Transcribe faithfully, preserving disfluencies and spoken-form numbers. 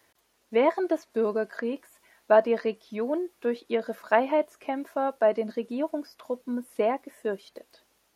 Während des Bürgerkriegs war die Region durch ihre Freiheitskämpfer bei den Regierungstruppen sehr gefürchtet.